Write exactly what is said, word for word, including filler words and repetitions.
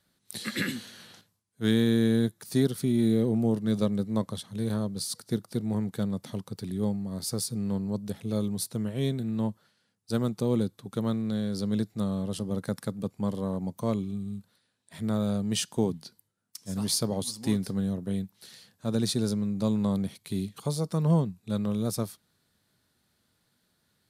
كثير في أمور نقدر نتناقش عليها، بس كتير كتير مهم كانت حلقة اليوم على أساس إنه نوضح للمستمعين إنه زي ما أنت قلت، وكمان زميلتنا رشا بركات كتبت مرة مقال، إحنا مش كود يعني مش سبعة وستين ثمانية وأربعين. هذا الاشي لازم نضلنا نحكي خاصة هون، لأنه للأسف